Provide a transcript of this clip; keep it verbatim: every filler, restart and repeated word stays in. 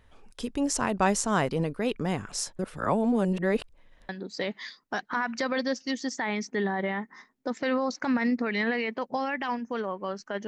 keeping side by side in a great mass. आप जबरदस्ती उसे साइंस दिला रहे हैं तो फिर वो उसका मन थोड़ी ना लगे, तो और डाउनफॉल होगा उसका।